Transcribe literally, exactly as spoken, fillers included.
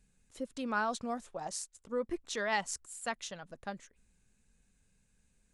fifty miles northwest through a picturesque section of the country.